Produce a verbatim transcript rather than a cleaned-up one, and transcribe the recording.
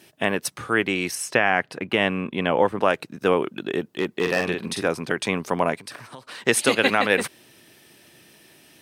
and it's pretty stacked. Again, you know, Orphan Black, though it, it, it ended in two thousand thirteen, from what I can tell, is still getting nominated.